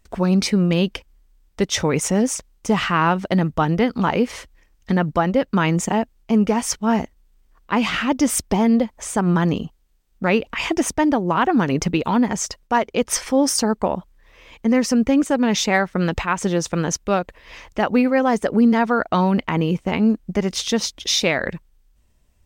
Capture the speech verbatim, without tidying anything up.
going to make the choices to have an abundant life, an abundant mindset. And guess what? I had to spend some money, right? I had to spend a lot of money, to be honest, but it's full circle. And there's some things I'm going to share from the passages from this book that we realize that we never own anything, that it's just shared.